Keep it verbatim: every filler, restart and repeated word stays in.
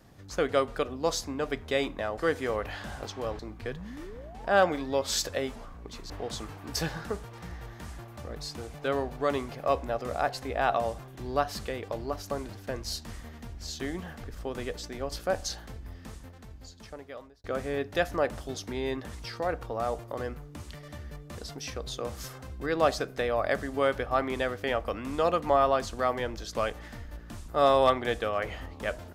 So there we go, we've got lost another gate now. Graveyard as well, isn't good. And we lost a, which is awesome. Right, so they're all running up now. They're actually at our last gate, our last line of defense soon, before they get to the artifact. So trying to get on this guy here. Death Knight pulls me in, try to pull out on him, get some shots off. Realise that they are everywhere behind me and everything. I've got none of my allies around me. I'm just like, oh, I'm gonna die. Yep,